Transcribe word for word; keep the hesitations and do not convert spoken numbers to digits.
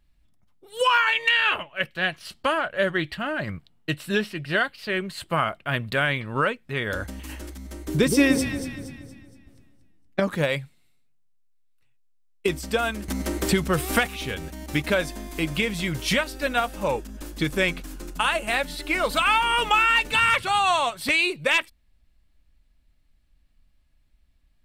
Why now? At that spot every time. It's this exact same spot. I'm dying right there. This is... Okay. It's done to perfection because it gives you just enough hope to think, I have skills. Oh my gosh! Oh, see? That's...